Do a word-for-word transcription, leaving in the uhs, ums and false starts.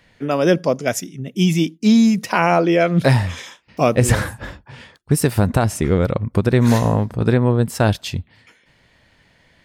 Il nome del podcast in Easy Italian eh, podcast. Esatto. Questo è fantastico, però potremmo, potremmo pensarci.